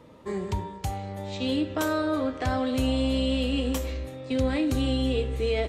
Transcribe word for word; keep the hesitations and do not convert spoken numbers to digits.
Chi bao tao li chúa yi diệt